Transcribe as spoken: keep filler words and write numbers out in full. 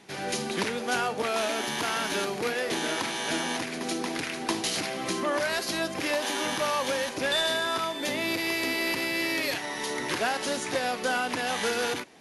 To my words, find a way. Precious kisses always tell me that the steps I never